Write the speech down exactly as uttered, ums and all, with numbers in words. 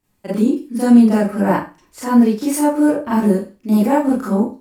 दि जमिनदारफोरा सानरिखिसाफोर आरो नेग्राफोरखौ